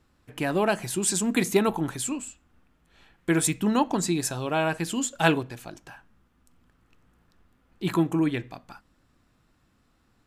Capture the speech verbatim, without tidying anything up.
que adora a Jesús es un cristiano con Jesús. Pero si tú no consigues adorar a Jesús, algo te falta. Y concluye el Papa.